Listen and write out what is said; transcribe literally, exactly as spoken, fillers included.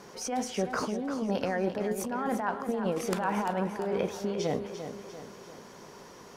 Yes, you're cleaning the area, but it's not about cleaning, it's about having good adhesion.